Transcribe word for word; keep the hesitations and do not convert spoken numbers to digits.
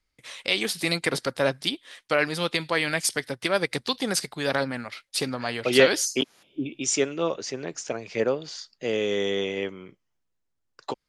Ellos te tienen que respetar a ti, pero al mismo tiempo hay una expectativa de que tú tienes que cuidar al menor, siendo mayor, Oye, ¿sabes? y, y- y siendo, siendo extranjeros, em,